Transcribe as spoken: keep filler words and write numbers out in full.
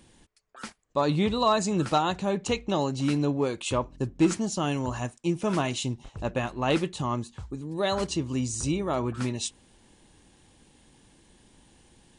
By utilising the barcode technology in the workshop, the business owner will have information about labour times with relatively zero administration.